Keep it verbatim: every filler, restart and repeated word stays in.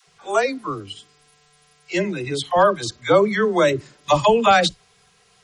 laborers in the, his harvest. Go your way. Behold, I